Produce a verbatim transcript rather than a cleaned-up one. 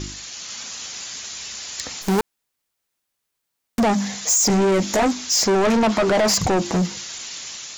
Света сложно по гороскопу.